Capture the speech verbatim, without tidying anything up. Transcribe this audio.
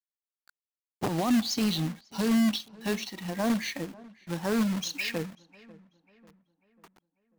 For one season, Holmes hosted her own show, The Holmes Show.